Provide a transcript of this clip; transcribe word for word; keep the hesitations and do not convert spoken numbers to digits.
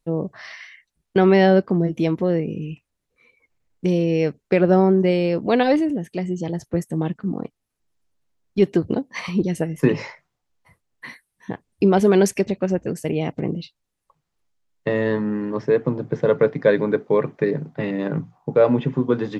no me he dado como el tiempo de, de, perdón, de, bueno, a veces las clases ya las puedes tomar como en YouTube, ¿no? Ya sabes. Sí. Ajá. Y más o menos, ¿qué otra cosa te gustaría aprender? Em, no sé, de pronto empezar a practicar algún deporte. Em, jugaba mucho fútbol desde